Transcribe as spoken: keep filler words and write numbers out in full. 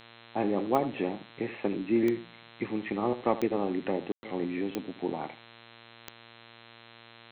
El llenguatge és senzill i funcional propi de la literatura religiosa popular.